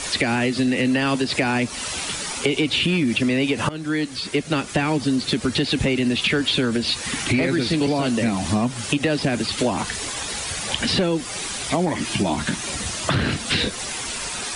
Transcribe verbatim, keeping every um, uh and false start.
guys, and, and now this guy, it, it's huge. I mean, they get hundreds, if not thousands, to participate in this church service he every single Sunday. Now, huh? He does have his flock. So I want a flock.